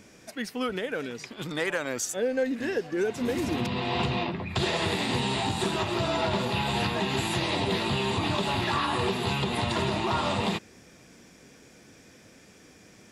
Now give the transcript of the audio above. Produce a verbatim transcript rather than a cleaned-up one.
Speaks fluent NATO-ness. NATO-ness. I didn't know you did, dude. That's amazing.